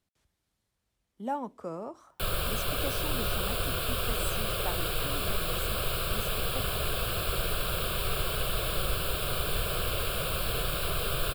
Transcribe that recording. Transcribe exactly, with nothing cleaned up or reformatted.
Là encore, l'explication de son attitude passive par le puritanisme est spectaculaire.